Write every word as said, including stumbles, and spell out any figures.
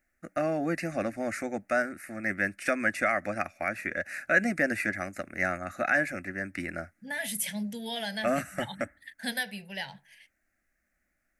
哦，我也听好多朋友说过，班夫那边专门去阿尔伯塔滑雪，呃，那边的雪场怎么样啊？和安省这边比呢？那是强多了，那比不了，啊，那比不了。